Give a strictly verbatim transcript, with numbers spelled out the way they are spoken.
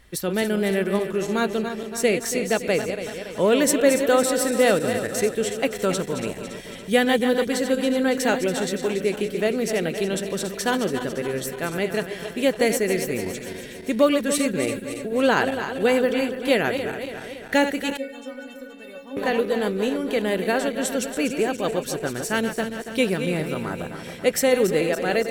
Πιστωμένων ενεργών κρουσμάτων σε εξήντα πέντε. Όλες οι περιπτώσεις συνδέονται μεταξύ τους εκτός από μία. Για να αντιμετωπίσει τον κίνδυνο εξάπλωσης, η πολιτιακή κυβέρνηση ανακοίνωσε πως αυξάνονται τα περιοριστικά μέτρα για τέσσερις δήμους. Την πόλη του Σίδνεϊ, Ουλάρα, Βέιβερλι και Ράγκλα. Κάτοικοι καλούνται να μείνουν και να εργάζονται στο σπίτι από απόψε τα μεσάνυχτα και για μία εβδομάδα. Εξαιρούνται οι απαραίτητες